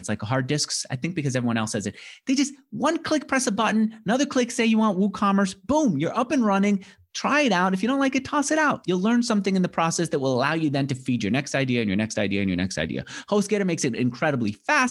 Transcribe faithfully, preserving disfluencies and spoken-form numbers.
It's like hard disks, I think because everyone else has it. They just one click, press a button, another click, say you want WooCommerce, boom, you're up and running. Try it out. If you don't like it, toss it out. You'll learn something in the process that will allow you then to feed your next idea and your next idea and your next idea. HostGator makes it incredibly fast.